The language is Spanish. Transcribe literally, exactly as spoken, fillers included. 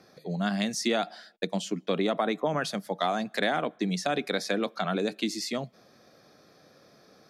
una agencia de consultoría para e-commerce enfocada en crear, optimizar y crecer los canales de adquisición.